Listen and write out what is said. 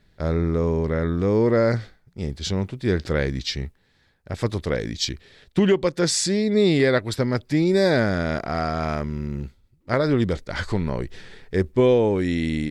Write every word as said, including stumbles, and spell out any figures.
Allora, allora, niente, sono tutti del tredici. Ha fatto tredici. Tullio Patassini era questa mattina a, a Radio Libertà con noi. E poi